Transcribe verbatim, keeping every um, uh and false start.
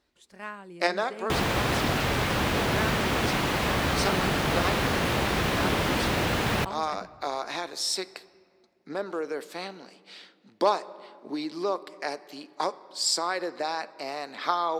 Australië. And that person someone died, uh, uh, had a sick member of their family. But we look at the upside of that and how